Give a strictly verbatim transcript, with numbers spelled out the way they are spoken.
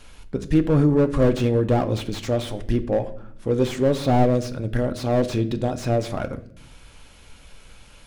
But the people who were approaching were doubtless mistrustful people, for this real silence and apparent solitude did not satisfy them.